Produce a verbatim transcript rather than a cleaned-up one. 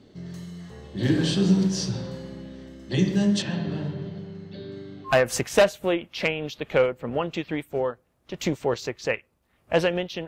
I have successfully changed the code from one two three four to two four six eight. As I mentioned